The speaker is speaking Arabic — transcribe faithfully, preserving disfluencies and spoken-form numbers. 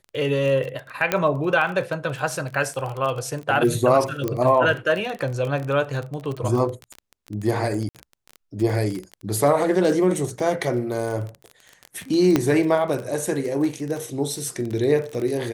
إيه، حاجه موجوده عندك فانت مش حاسس انك عايز تروح لها، بس انت عارف انت مثلا بالظبط، لو كنت في اه. بلد تانية كان زمانك دلوقتي هتموت وتروح. بالظبط. دي حقيقة. دي حقيقة. بس انا الحاجات القديمة اللي شفتها كان آه، في زي معبد اثري قوي كده في نص اسكندرية بطريقة